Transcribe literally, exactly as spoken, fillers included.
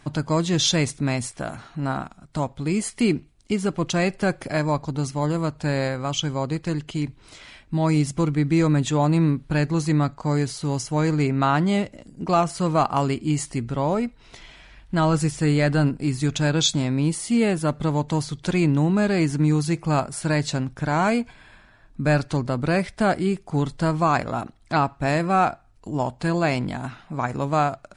Također šest mesta na top listi. I za početak, evo ako dozvoljavate vašoj voditeljki, moj izbor bi bio među onim predlozima koji su osvojili manje glasova, ali isti broj. Nalazi se jedan iz jučerašnje emisije, zapravo to su tri numere iz mjuzikla Srećan kraj, Bertolda Brehta i Kurta Weila, a peva Lotte Lenya, Weilova